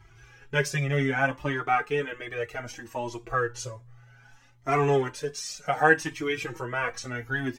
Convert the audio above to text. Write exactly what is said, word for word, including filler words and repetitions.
next thing you know, you add a player back in, and maybe that chemistry falls apart. So I don't know. It's it's a hard situation for Max, and I agree with